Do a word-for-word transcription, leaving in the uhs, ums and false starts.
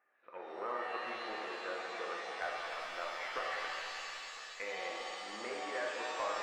A lot of people that doesn't feel like they have enough structure. And maybe that's what causes